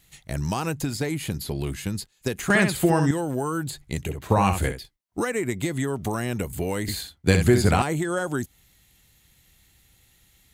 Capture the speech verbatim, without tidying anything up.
and monetization solutions that transform your words into profit. Ready to give your brand a voice? Then visit I Hear Everything.